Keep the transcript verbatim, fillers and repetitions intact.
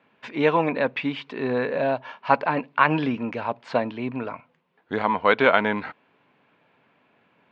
Ehrungen erpicht. Er hat ein Anliegen gehabt sein Leben lang. Wir haben heute einen